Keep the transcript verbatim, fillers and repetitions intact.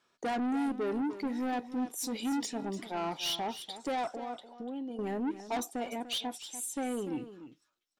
Daneben gehörten zur Hinteren Grafschaft der Ort Hoeningen aus der Erbschaft Sayn.